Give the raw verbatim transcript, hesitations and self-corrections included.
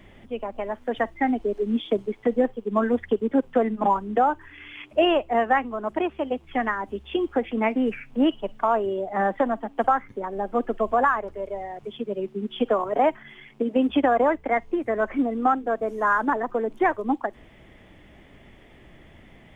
che è l'associazione che riunisce gli studiosi di molluschi di tutto il mondo, e eh, vengono preselezionati cinque finalisti che poi eh, sono sottoposti al voto popolare per eh, decidere il vincitore. Il vincitore, oltre al titolo che nel mondo della malacologia comunque